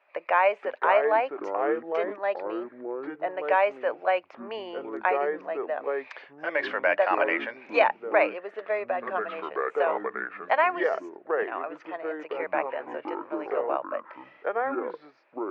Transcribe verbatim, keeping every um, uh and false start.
The guys that the guys I liked that I didn't like me, didn't and the guys like that liked me, I didn't like them. That makes for a bad That's combination. Like, yeah, right. It was a very bad that combination. Bad so, combination. And I was, yeah, right. you know, I was kind of insecure back then, so it didn't really go well. But and I was.